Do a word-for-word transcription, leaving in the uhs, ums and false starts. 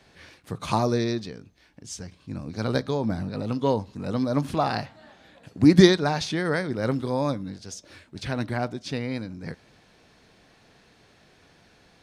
for college, and it's like, you know, we gotta let go, man. We gotta let them go. Let them, let them fly. We did last year, right? We let them go, and it's just, we're trying to grab the chain, and they're